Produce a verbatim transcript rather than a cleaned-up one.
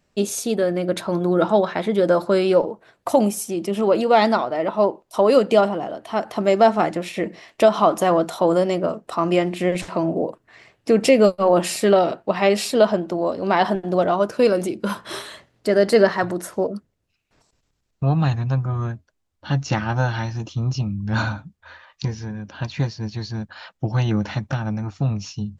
细的那个程度，然后我还是觉得会有空隙，就是我一歪脑袋，然后头又掉下来了，他他没办法，就是正好在我头的那个旁边支撑我。就这个我试了，我还试了很多，我买了很多，然后退了几个，觉得这个还不错。我买的那个，它夹的还是挺紧的，就是它确实就是不会有太大的那个缝隙。